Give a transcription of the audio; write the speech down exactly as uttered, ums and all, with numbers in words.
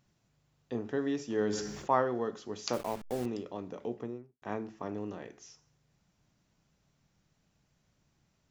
In previous years, fireworks were set off only on the opening and final nights.